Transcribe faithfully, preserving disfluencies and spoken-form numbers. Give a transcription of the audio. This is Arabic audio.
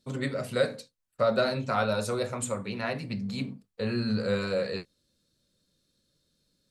السطر بيبقى فلات، فده انت على زاويه خمسة وأربعين عادي بتجيب ال- آه،